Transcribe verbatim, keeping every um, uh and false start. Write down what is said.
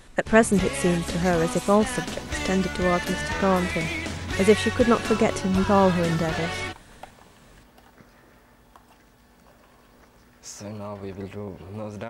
At present it seemed to her as if all subjects tended towards Mister Thornton, as if she could not forget him with all her endeavours. So now we will do nose down.